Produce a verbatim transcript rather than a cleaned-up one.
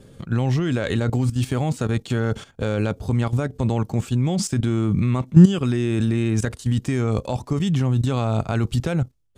L'enjeu et la, et la grosse différence avec euh, euh, la première vague pendant le confinement, c'est de maintenir les, les activités euh, hors Covid, j'ai envie de dire, à, à l'hôpital.